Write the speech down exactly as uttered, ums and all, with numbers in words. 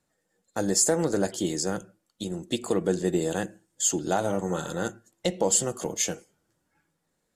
All'esterno della chiesa, in un piccolo belvedere, sull'ala romana, è posta una croce.